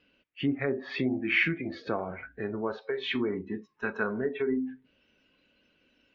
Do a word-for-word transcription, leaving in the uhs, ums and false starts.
He had seen the shooting star and was persuaded that a meteorite